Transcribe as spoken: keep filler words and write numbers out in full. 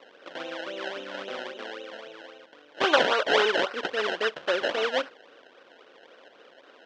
Hello, and welcome to another Pro Play with